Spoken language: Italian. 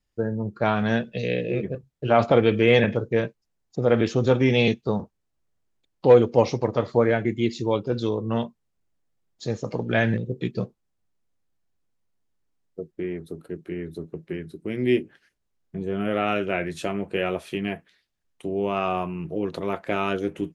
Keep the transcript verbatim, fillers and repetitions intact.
prende un cane e, e là starebbe bene perché se avrebbe il suo giardinetto, poi lo posso portare fuori anche dieci volte al giorno senza problemi, capito? Capito, capito, capito. Quindi in generale, dai, diciamo che alla fine tu, um, oltre alla casa e tu